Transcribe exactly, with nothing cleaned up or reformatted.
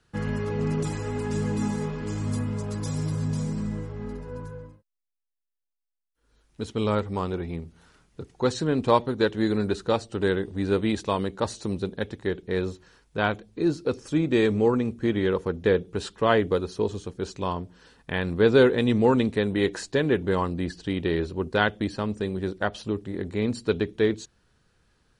Bismillahirrahmanirrahim. The question and topic that we're going to discuss today vis-a-vis Islamic customs and etiquette is that is a three-day mourning period of a dead prescribed by the sources of Islam, and whether any mourning can be extended beyond these three days. Would that be something which is absolutely against the dictates